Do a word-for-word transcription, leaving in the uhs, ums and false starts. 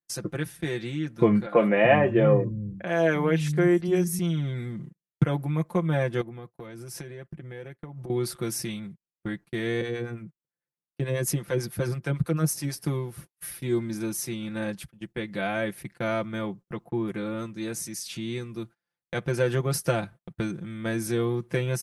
Nossa, preferido, Com- cara. comédia ou... É, eu acho que eu iria assim pra alguma comédia, alguma coisa, seria a primeira que eu busco assim, porque que nem assim, faz, faz um tempo que eu não assisto filmes assim, né, tipo de pegar e ficar, meu, procurando e assistindo, apesar de eu gostar, ape- mas eu tenho